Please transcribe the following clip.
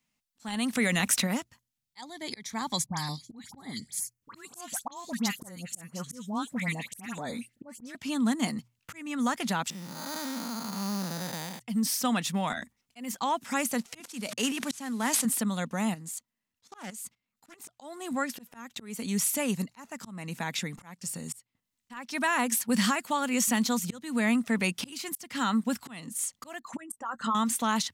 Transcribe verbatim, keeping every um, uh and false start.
Planning for your next trip? Elevate your travel style with Quince. Quince has all the jet-setting essentials you want for your next getaway, like European linen, premium luggage options, and so much more. And is all priced at fifty to eighty percent less than similar brands. Plus, Quince only works with factories that use safe and ethical manufacturing practices. Pack your bags with high-quality essentials you'll be wearing for vacations to come with Quince. Go to quince.com slash